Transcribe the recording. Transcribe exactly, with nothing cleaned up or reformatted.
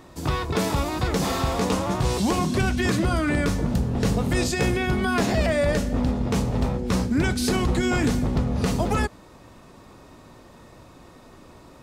Woke up this morning, a vision in my head. Looks so good.